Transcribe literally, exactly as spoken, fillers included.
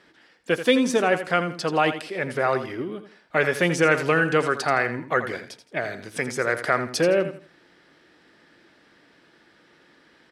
The things that I've come to like and value are the things that I've learned over time are good. And the things that I've come to